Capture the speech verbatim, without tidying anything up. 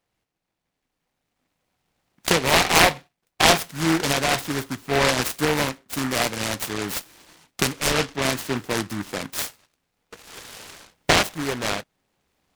Okay, well, I'll ask you, and I've asked you this before, and I still don't seem to have an answer, is can Erik Brannstrom play defense? Ask me in that.